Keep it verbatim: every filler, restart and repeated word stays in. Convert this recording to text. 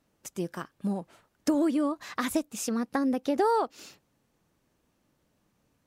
っていうかもう動揺焦ってしまったんだけど、